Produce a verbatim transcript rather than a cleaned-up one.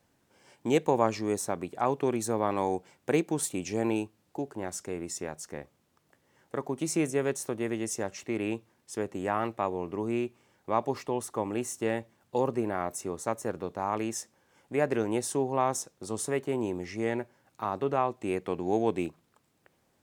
Nepovažuje sa byť autorizovanou pripustiť ženy ku kňazskej vysviacke. V roku tisícdeväťstodeväťdesiatštyri svätý Ján Pavol druhý v apoštolskom liste Ordinatio sacerdotalis vyjadril nesúhlas so svetením žien a dodal tieto dôvody.